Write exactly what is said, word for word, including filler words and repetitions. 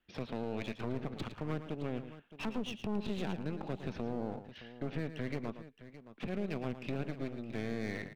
있어서 이제 더 이상 작품 활동을 하고 싶어지지 않는 것 같아서 요새 되게 막 새로운 영화를 기다리고 있는데